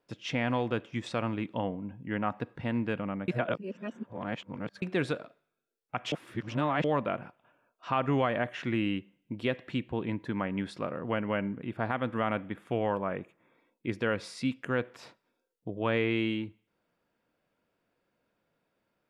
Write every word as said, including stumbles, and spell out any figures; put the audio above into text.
the channel that you suddenly own. You're not dependent on an account. I think there's a, a channel for that. How do I actually get people into my newsletter when when if I haven't run it before? Like, is there a secret way?